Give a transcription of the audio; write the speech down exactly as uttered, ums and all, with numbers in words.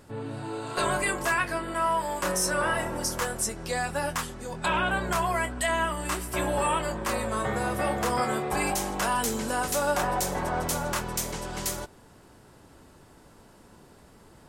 Looking back on all the time we spent together, yo, I don't know right now if you wanna be my lover, wanna be my lover.